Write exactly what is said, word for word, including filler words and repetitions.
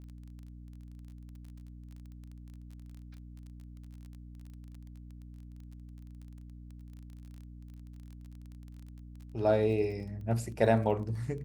والله نفس الكلام برضو.